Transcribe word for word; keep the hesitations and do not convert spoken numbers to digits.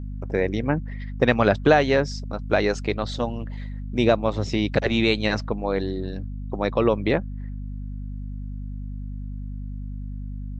norte de Lima. Tenemos las playas, unas playas que no son, digamos así, caribeñas como el, como de Colombia.